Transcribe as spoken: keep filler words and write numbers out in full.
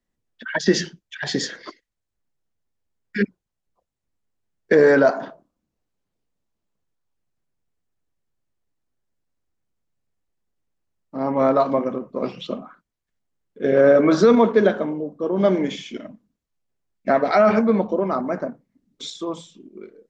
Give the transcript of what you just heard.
مش حاسسها مش حاسسها. إيه لا. آه ما لا ما جربتهاش بصراحة. إيه مش زي ما قلت لك المكرونة مش، يعني انا بحب المكرونة عامة، الصوص